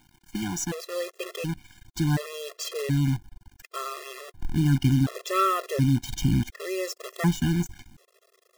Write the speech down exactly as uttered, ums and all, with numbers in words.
you know, so I was really thinking, do I need to, um, you know, get another job? Do I need to change careers, professions?